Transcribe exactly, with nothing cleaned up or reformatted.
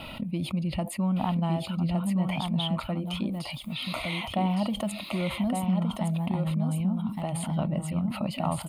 wie ich Meditation anleite, Meditation in der technischen Qualität. Daher hatte ich das Bedürfnis, noch einmal eine neue, bessere Version für euch aufzunehmen.